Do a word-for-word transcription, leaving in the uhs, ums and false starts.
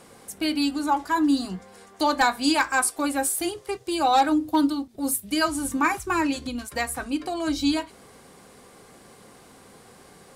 perigos ao caminho. Todavia, as coisas sempre pioram quando os deuses mais malignos dessa mitologia